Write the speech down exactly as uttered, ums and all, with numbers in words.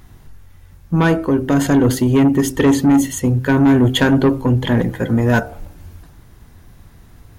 Michael pasa los siguientes tres meses en cama luchando contra la enfermedad.